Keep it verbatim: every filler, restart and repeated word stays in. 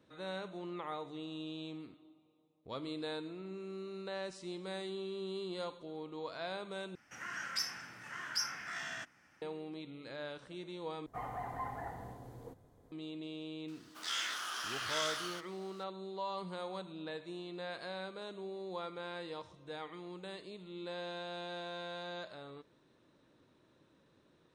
عذاب عظيم ومن الناس من يقول آمنا يوم الآخر ومؤمنين يخادعون الله والذين آمنوا وما يخدعون إلا أن